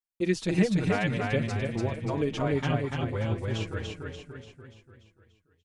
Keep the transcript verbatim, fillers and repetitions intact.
It is to him that I am indebted for what knowledge I have of the well-wisher.